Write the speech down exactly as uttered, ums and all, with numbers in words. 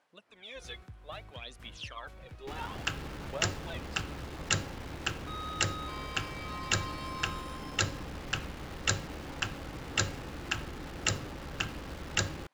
Let the music likewise be sharp and loud, well placed.